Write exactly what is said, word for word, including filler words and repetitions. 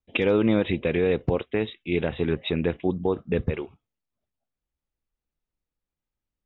Arquero de Universitario de Deportes y de la Selección de fútbol de Perú.